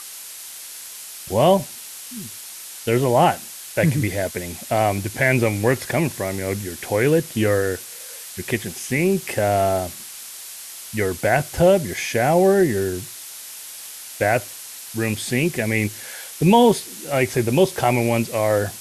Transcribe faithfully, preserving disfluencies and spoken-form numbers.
Well, there's a lot that could be happening. Um, depends on where it's coming from. You know, your toilet, your your kitchen sink, uh, your bathtub, your shower, your bathroom sink. I mean, the most, like I say, the most common ones are